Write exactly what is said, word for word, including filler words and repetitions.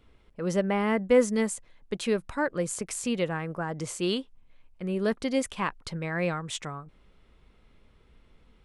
It was a mad business, but you have partly succeeded, I am glad to see." And he lifted his cap to Mary Armstrong.